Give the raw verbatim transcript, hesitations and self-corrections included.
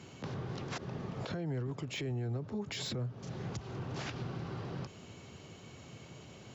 таймер выключения на полчаса